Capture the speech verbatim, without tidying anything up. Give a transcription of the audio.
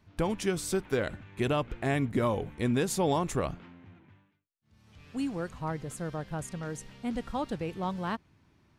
Don't just sit there. Get up and go in this Elantra. We work hard to serve our customers and to cultivate long-lasting